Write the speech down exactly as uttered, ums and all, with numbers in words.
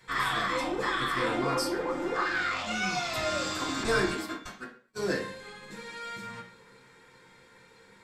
If you're a monster. Yeah,